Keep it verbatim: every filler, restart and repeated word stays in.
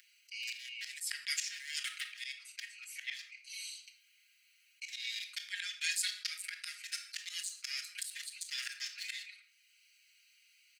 ele se apaixona também no mesmo filme. E como ele é o beijo, afeta a vida de todas as pessoas que estão ao redor dele.